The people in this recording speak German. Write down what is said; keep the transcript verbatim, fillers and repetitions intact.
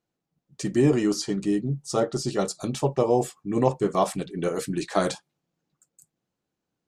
Tiberius hingegen zeigte sich als Antwort darauf nur noch bewaffnet in der Öffentlichkeit.